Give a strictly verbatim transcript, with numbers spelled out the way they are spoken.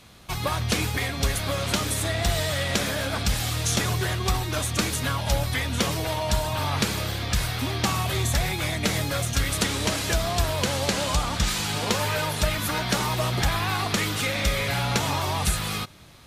By keeping whispers unsaid, children roam the streets now, orphans of war. Bodies hanging in the streets to adore. Oil flames will carve a path in chaos.